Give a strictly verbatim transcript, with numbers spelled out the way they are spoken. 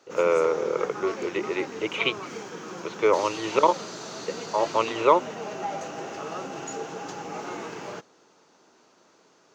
heu, le le l'é l'é l'écrit. Parce qu'en lisant en en lisant